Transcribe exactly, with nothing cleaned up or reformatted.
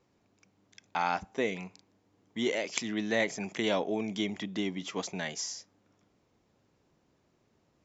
I think we actually relaxed and play our own game today, which was nice.